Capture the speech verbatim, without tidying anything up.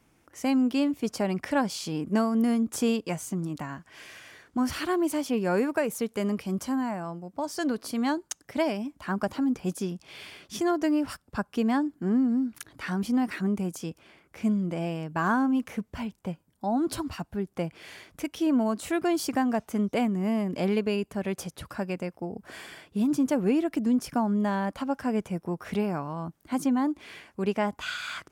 샘김 피처링 크러쉬 노 눈치였습니다. 뭐 사람이 사실 여유가 있을 때는 괜찮아요. 뭐 버스 놓치면 그래 다음 거 타면 되지. 신호등이 확 바뀌면 음 다음 신호에 가면 되지. 근데 마음이 급할 때 엄청 바쁠 때 특히 뭐 출근 시간 같은 때는 엘리베이터를 재촉하게 되고 얜 진짜 왜 이렇게 눈치가 없나 타박하게 되고 그래요. 하지만 우리가 딱